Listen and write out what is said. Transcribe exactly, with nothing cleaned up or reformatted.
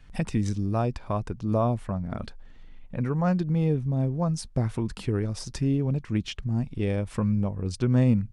Hetty's light-hearted laugh rang out, and reminded me of my once baffled curiosity when it reached my ear from Nora's domain.